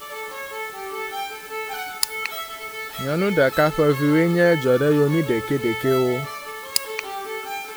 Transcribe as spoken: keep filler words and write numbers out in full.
Nyɔnu ɖeka ƒe viwoe nye dzɔɖeyomi ɖekeɖekewo.